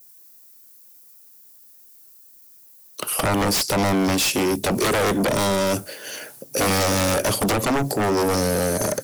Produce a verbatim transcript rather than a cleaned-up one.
خلاص تمام ماشي. طب ايه رأيك بقى، آه، اخد رقمك و